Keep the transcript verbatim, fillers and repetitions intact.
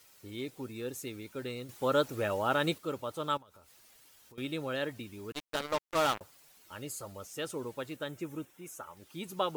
हे कुरियर सेवेकडेन परत वेव्हार आनीक करपाचो ना म्हाका. पयलीं म्हळ्यार डिलिव्हरी जाल्लो कळाव आनी समस्या सोडोवपाची तांची वृत्ती सामकीच बाबत.